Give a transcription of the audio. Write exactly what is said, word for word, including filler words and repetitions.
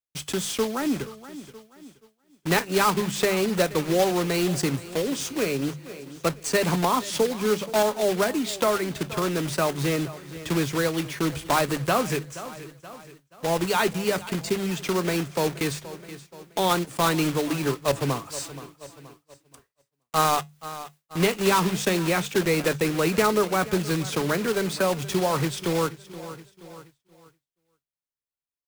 to surrender. Netanyahu saying that the war remains in full swing, but said Hamas soldiers are already starting to turn themselves in to Israeli troops by the dozens, while the I D F continues to remain focused on finding the leader of Hamas. Uh, Netanyahu saying yesterday that they lay down their weapons and surrender themselves to our historic